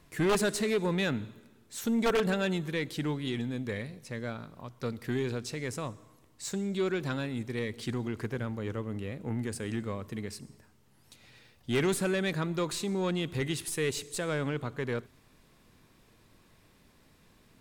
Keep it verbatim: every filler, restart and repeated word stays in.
교회사 책에 보면 순교를 당한 이들의 기록이 있는데, 제가 어떤 교회사 책에서 순교를 당한 이들의 기록을 그대로 한번 여러분께 옮겨서 읽어드리겠습니다. 예루살렘의 감독 시므온이 백이십 세에 십자가형을 받게 되었다.